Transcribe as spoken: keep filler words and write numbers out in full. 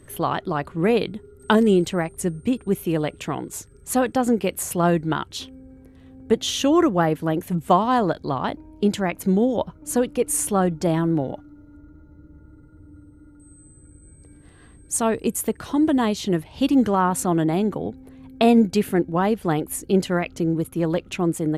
light, like red, only interacts a bit with the electrons, so it doesn't get slowed much. But shorter wavelength violet light interacts more, so it gets slowed down more. So it's the combination of hitting glass on an angle and different wavelengths interacting with the electrons in the